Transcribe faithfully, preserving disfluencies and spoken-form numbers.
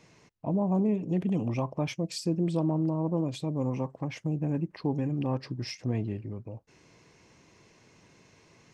Ama hani ne bileyim uzaklaşmak istediğim zamanlarda mesela ben uzaklaşmayı denedik çoğu benim daha çok üstüme geliyordu.